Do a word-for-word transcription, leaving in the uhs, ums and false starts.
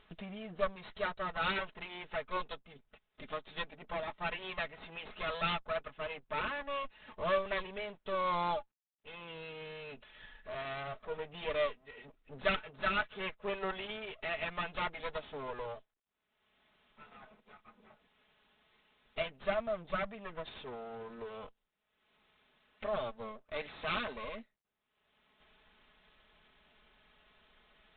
utilizzo mischiato ad altri, fai conto, ti, ti faccio esempio tipo la farina che si mischia all'acqua eh, per fare il pane, o un alimento, mm, eh, come dire, già, già che quello lì è, è mangiabile da solo. È già mangiabile da solo. Provo, è il sale?